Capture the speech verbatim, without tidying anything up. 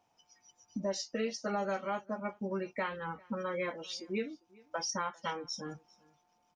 Després de la derrota republicana en la Guerra Civil passà a França.